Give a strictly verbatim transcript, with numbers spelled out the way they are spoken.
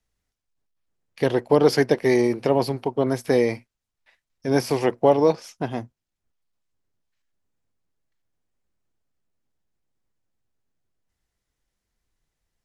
Que recuerdes ahorita que entramos un poco en este, en estos recuerdos. Ajá.